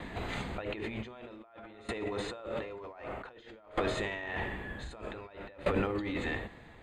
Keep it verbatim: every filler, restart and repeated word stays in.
like if you join the lobby and say what's up, they will like cut you out for saying something like that for no reason.